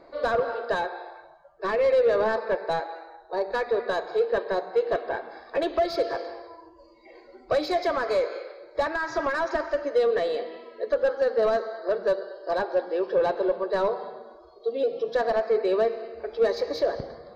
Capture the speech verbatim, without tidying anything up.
दारू पितात, घाणेरडे व्यवहार करतात, बायका ठेवतात, हे करतात ते करतात आणि पैसे खातात, पैशाच्या मागे. त्यांना असं म्हणावंच लागतं की देव नाहीये. तर जर देवा घर जर घरात जर देव ठेवला तर लोक म्हणते, अहो तुम्ही तुमच्या घरात ते देव आहेत पण तुम्ही असे कसे वाटतात.